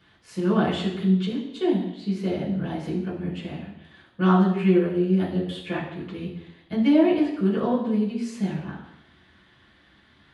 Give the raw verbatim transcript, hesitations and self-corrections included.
So I should conjecture, she said, rising from her chair, rather drearily and abstractedly, and there is good old Lady Sarah.